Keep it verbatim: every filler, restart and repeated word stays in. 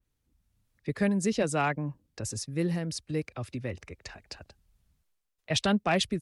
Wir können sicher sagen, dass es Wilhelms Blick auf die Welt geprägt hat. Er stand beispielsweise